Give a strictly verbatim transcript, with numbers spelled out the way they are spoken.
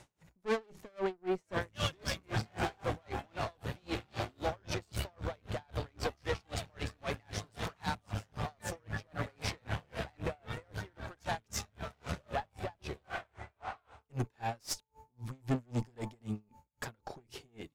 really thoroughly researched. In the past, we've been really good at getting kind of quick hit